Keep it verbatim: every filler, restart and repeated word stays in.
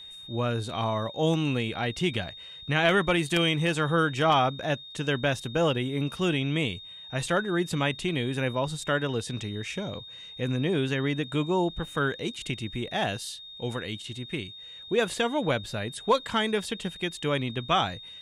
was our only I T guy. Now everybody's doing his or her job at to their best ability, including me. I started to read some I T news, and I've also started to listen to your show. In the news, I read that Google will prefer H T T P S over H T T P. We have several websites. What kind of certificates do I need to buy?